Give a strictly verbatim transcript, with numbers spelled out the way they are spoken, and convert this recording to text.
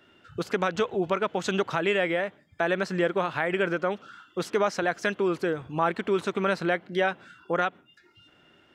उसके बाद जो ऊपर का पोर्शन जो खाली रह गया है, पहले मैं इस लेयर को हाइड कर देता हूँ। उसके बाद सिलेक्शन टूल से मार्की टूल से को मैंने सेलेक्ट किया और आप